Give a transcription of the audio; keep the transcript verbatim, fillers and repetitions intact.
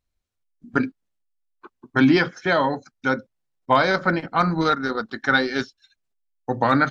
be, beleef self dat baie van die antwoorde wat te kry is op ander